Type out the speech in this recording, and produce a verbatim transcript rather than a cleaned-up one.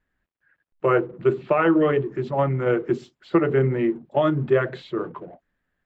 But the thyroid is on the is sort of in the on deck circle.